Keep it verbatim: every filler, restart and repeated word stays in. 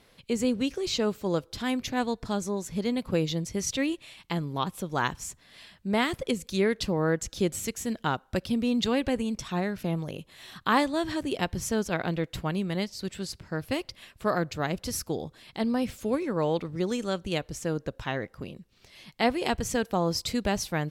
is a weekly show full of time travel puzzles, hidden equations, history, and lots of laughs. Math is geared towards kids six and up, but can be enjoyed by the entire family. I love how the episodes are under twenty minutes, which was perfect for our drive to school, and my four-year-old really loved the episode The Pirate Queen. Every episode follows two best friends